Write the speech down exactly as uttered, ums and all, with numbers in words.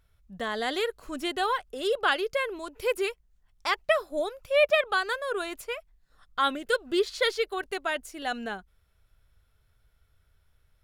দালালের খুঁজে দেওয়া এই বাড়িটার মধ্যে যে একটা হোম থিয়েটার বানানো রয়েছে আমি তো বিশ্বাসই করতে পারছিলাম না!